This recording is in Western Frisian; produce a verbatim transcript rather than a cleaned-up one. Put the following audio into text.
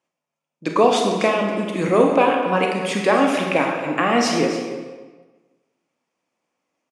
De gasten kamen út Europa, mar ek út Súd-Afrika en Azië.